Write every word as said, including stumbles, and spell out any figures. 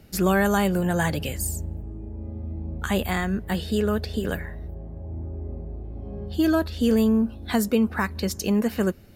Lorelei Luna Ladiges. I am a Hilot healer. Hilot healing has been practiced in the Philippines